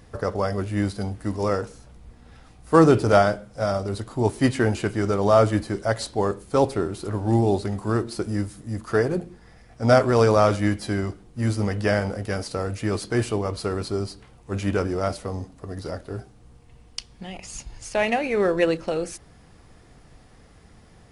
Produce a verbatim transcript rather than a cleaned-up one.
markup language used in Google Earth. Further to that, uh, there's a cool feature in ShiftView that allows you to export filters and rules and groups that you've, you've created, and that really allows you to use them again against our geospatial web services, or G W S from, from Exactor. Nice. So I know you were really close